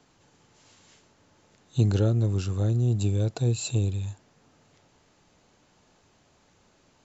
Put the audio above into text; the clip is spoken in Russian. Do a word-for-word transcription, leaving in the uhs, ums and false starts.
игра на выживание девятая серия